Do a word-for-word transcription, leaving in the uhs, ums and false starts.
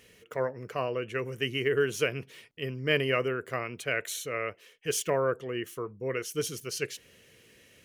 Carleton College over the years and in many other contexts, uh, historically for Buddhists. This is the sixth